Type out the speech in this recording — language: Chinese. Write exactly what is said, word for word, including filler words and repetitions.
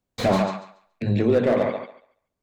那嗯留在这儿吧。